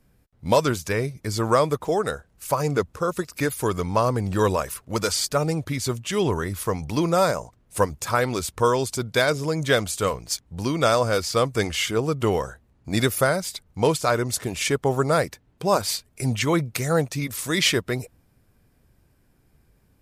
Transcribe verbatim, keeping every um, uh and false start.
Mother's Day is around the corner. Find the perfect gift for the mom in your life with a stunning piece of jewelry from Blue Nile. From timeless pearls to dazzling gemstones, Blue Nile has something she'll adore. Need it fast? Most items can ship overnight. Plus, enjoy guaranteed free shipping